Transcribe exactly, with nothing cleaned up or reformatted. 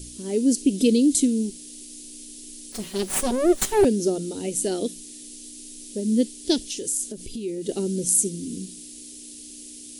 I was beginning to, to have some returns on myself when the Duchess appeared on the scene.